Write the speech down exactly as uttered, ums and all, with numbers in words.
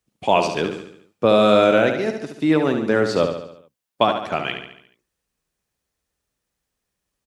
positive, but I get the feeling there's a but coming.